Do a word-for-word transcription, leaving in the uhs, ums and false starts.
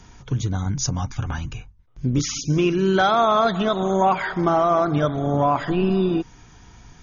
तुलजनान समाअत फरमाएंगे। बिस्मिल्लाहिर्रहमानिर्रहीम।